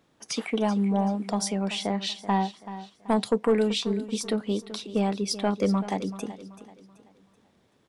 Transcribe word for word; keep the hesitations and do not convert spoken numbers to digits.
particulièrement dans ses recherches à l'anthropologie historique et à l'histoire des mentalités.